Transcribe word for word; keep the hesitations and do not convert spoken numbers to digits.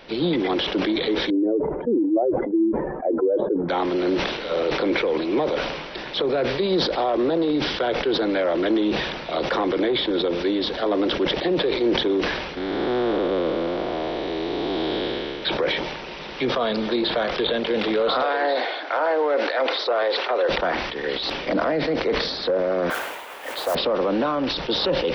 He wants to be a female too, like the aggressive, dominant, uh, controlling mother. So that these are many factors, and there are many uh, combinations of these elements which enter into expression. You find these factors enter into your studies? I, I would emphasize other factors, and I think it's, uh, it's a sort of a non-specific